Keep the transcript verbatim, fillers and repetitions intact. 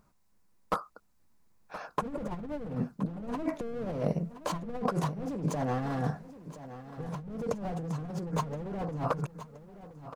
근데 나는 영어 할 때 단어 그 단어집 있잖아. 그 단어집 해가지고 단어집을 다 외우라고 막 그렇게